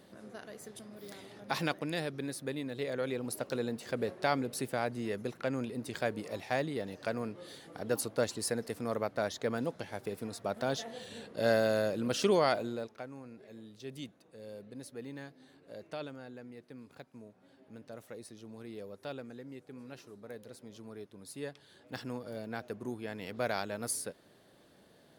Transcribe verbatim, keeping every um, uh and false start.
إمضاء رئيس الجمهورية. احنا قلناها بالنسبة لنا الهيئة العليا المستقلة للانتخابات تعمل بصفة عادية بالقانون الانتخابي الحالي، يعني قانون عدد ستة عشر لسنة ألفين وأربعة عشر كما نقح في ألفين وسبعة عشر. آه المشروع القانون الجديد آه بالنسبة لنا آه طالما لم يتم ختمه من طرف رئيس الجمهورية وطالما لم يتم نشره برائد رسمي الجمهورية التونسية، نحن آه نعتبروه يعني عبارة على نص